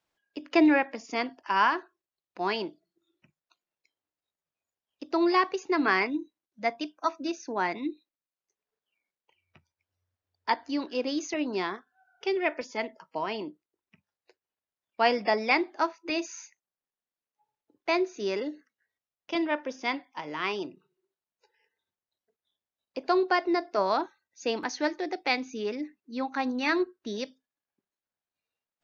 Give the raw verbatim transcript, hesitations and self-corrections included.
It can represent a point. Itong lapis naman, the tip of this one, at yung eraser niya can represent a point. While the length of this pencil can represent a line. Itong pad na to, same as well to the pencil, yung kanyang tip